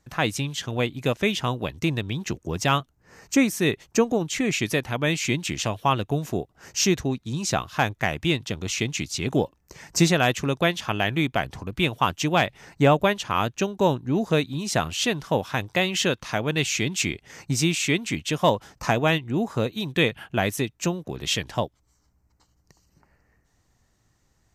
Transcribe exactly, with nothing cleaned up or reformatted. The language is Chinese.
它已经成为一个非常稳定的民主国家。这次中共确实在台湾选举上花了功夫，试图影响和改变整个选举结果。接下来除了观察蓝绿版图的变化之外，也要观察中共如何影响渗透和干涉台湾的选举，以及选举之后台湾如何应对来自中国的渗透。